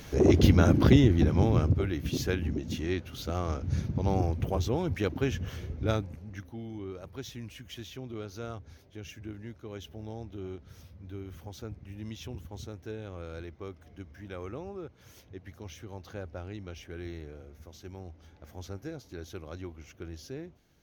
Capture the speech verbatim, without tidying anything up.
et qui m'a appris évidemment un peu les ficelles du métier, tout ça, pendant trois ans. Et puis après, je, là, du coup, euh, après c'est une succession de hasards. Je suis devenu correspondant de, de France, d'une émission de France Inter euh, à l'époque depuis la Hollande. Et puis quand je suis rentré à Paris, bah, je suis allé euh, forcément à France Inter. C'était la seule radio que je connaissais.